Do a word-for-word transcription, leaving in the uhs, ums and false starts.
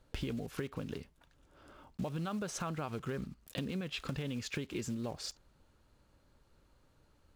appear more frequently. While the numbers sound rather grim, an image containing streak isn't lost.